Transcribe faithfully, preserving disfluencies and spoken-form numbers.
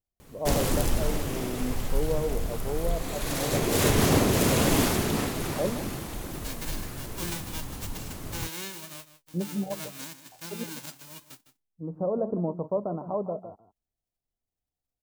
اه لا، ومش هو هو او هو بحيث ان هو حلو. مش مواصفات، مش هقول لك المواصفات، انا هحاول